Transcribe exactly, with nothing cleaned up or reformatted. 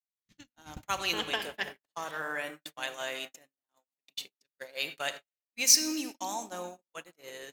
um, probably in the wake of Harry Potter and Twilight and now Fifty Shades of Grey. But we assume you all know what it is.